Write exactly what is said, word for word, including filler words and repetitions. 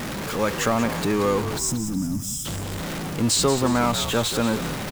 electronic duo Silvermouse. In Silvermouse, Justin